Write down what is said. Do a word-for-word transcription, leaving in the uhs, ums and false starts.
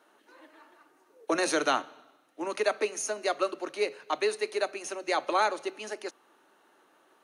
¿O no es verdad? Uno queda pensando y hablando, porque a veces usted queda pensando de hablar, usted piensa que